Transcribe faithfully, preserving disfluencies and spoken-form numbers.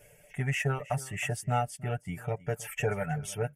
vyšel asi šestnáctiletý chlapec v červeném svetru